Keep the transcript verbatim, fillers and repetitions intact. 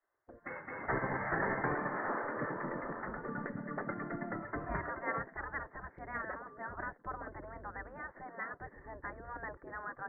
Carreteras, carreteras, se refiere a los de obras por mantenimiento de vías en la A P sesenta y uno en el kilómetro